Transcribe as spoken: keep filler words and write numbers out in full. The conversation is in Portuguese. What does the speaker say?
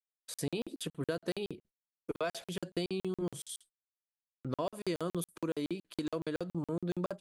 Sim, tipo, já tem. Eu acho que já tem uns nove anos por aí que ele é o melhor do mundo imbatível.